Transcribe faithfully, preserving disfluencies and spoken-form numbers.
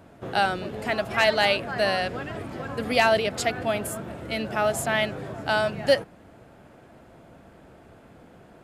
um, kind of highlight the, the reality of checkpoints in Palestine. Um, the,